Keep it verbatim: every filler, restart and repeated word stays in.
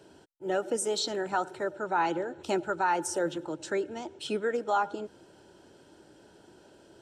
No physician or healthcare provider can provide surgical treatment, puberty blocking,